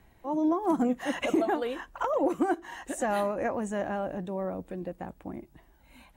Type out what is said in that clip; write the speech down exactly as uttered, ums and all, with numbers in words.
all along. Lovely. Oh, so it was a, a door opened at that point.